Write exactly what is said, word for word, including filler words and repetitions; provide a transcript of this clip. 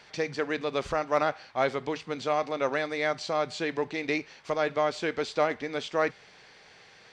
Tegs a Riddler, the front runner, over Bushman's Island, around the outside, Seabrook Indy, followed by Super Stoked in the straight.